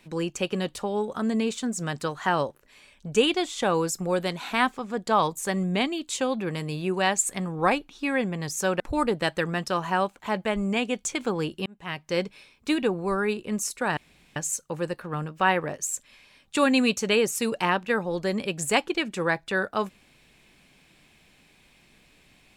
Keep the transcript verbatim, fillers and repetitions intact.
taken a toll on the nation's mental health. Data shows more than half of adults and many children in the U S and right here in Minnesota reported that their mental health had been negatively impacted due to worry and stress over the coronavirus. Joining me today is Sue Abderholden, Executive Director of